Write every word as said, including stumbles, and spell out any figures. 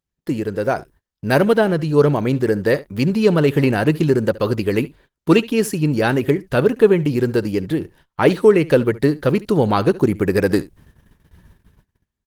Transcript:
இருந்ததால் நர்மதா நதியோரம் அமைந்திருந்த விந்திய மலைகளின் அருகில் இருந்த பகுதிகளை புலிகேசியின் யானைகள் தவிர்க்க வேண்டியிருந்தது என்று ஐஹோளே கல்வெட்டு கவித்துவமாக குறிப்பிடுகிறது.